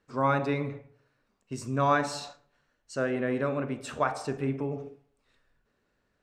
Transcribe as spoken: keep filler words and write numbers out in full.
grinding. He's nice. So, you know, you don't want to be twats to people.